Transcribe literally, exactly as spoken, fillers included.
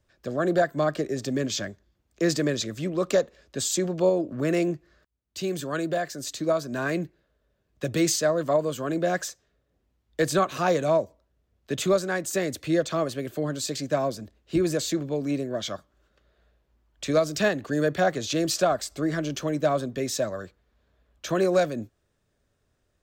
The running back market is diminishing, is diminishing. If you look at the Super Bowl winning teams running back since two thousand nine, the base salary of all those running backs, it's not high at all. The two thousand nine Saints, Pierre Thomas making four hundred sixty thousand dollars. He was their Super Bowl leading rusher. two thousand ten, Green Bay Packers, James Starks, three hundred twenty thousand dollars base salary. twenty eleven,